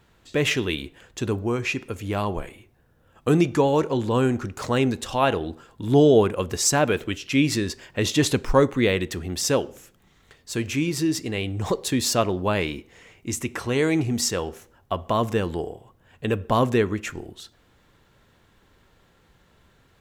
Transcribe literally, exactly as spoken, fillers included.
especially to the worship of Yahweh. Only God alone could claim the title Lord of the Sabbath, which Jesus has just appropriated to himself. So Jesus, in a not too subtle way, is declaring himself above their law and above their rituals.